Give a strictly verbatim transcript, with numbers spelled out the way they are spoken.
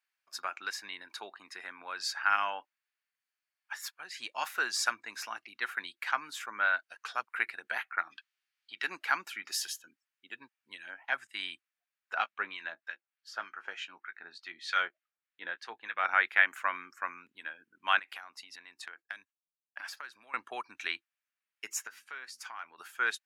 about listening and talking to him was how, I suppose, he offers something slightly different. He comes from a, a club cricketer background. He didn't come through the system. He didn't, you know, have the the upbringing that, that some professional cricketers do. So, you know, talking about how he came from, from you know, minor counties and into it. And, and I suppose more importantly, it's the first time or the first